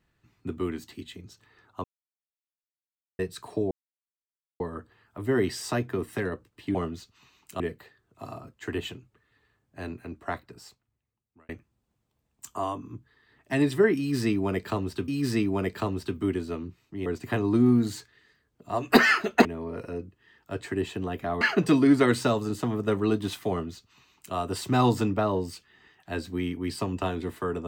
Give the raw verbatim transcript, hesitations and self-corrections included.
the Buddha's teachings. Um, its core, a very psychotherapeutic forms of uh, tradition and, and practice, right? Um, and it's very easy when it comes to easy when it comes to Buddhism, you know, is to kind of lose, um, you know, a, a tradition like ours, to lose ourselves in some of the religious forms, uh, the smells and bells, as we we sometimes refer to them.